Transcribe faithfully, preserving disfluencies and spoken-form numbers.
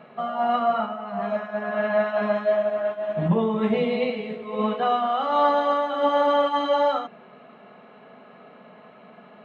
वही खुदा